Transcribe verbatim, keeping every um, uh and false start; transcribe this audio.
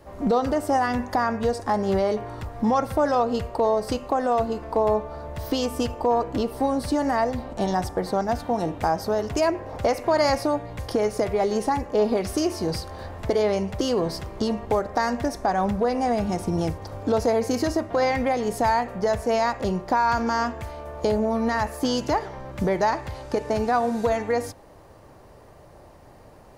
donde se dan cambios a nivel morfológico, psicológico, físico y funcional en las personas con el paso del tiempo. Es por eso que se realizan ejercicios preventivos importantes para un buen envejecimiento. Los ejercicios se pueden realizar ya sea en cama, en una silla, ¿verdad?, que tenga un buen respaldo.